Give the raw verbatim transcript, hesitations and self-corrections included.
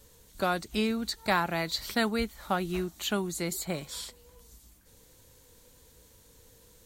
God uwd gared llywydd hoyw trowsus hyll.